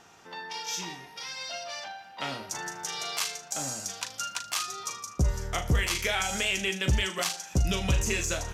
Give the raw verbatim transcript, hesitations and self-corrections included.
Shit. Uh, uh. I pray to God, man in the mirror. No more tears,